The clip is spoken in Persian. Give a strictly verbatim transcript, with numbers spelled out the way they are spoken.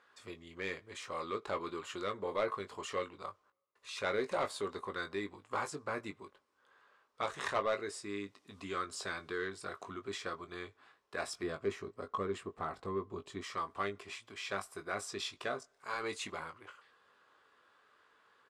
و نیمه به شارلوت تبادل شدم باور کنید خوشحال بودم. شرایط افسرده کننده ای بود، وضع بدی بود. وقتی خبر رسید دیان ساندرز در کلوب شبانه دست به یقه شد و کارش به پرتاب بطری شامپاین کشید و شست دست شکست، همه چی به هم ریخت.